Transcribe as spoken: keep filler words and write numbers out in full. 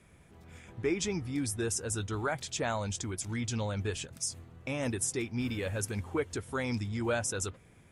Beijing views this as a direct challenge to its regional ambitions, and its state media has been quick to frame the U S as a